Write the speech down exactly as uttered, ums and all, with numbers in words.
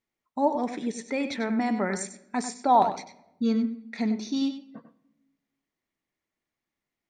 All of its data members are stored in Conti.